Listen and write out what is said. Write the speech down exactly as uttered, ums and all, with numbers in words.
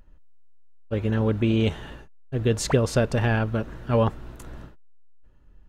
like, you know, would be a good skill set to have, but oh well.